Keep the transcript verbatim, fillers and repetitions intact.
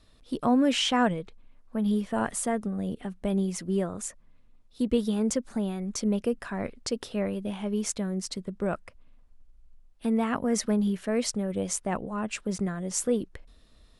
He almost shouted when he thought suddenly of Benny's wheels. He began to plan to make a cart to carry the heavy stones to the brook. And that was when he first noticed that Watch was not asleep.